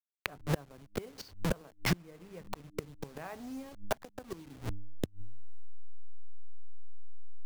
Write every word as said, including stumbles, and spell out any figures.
capdavanters de la joieria contemporània a Catalunya.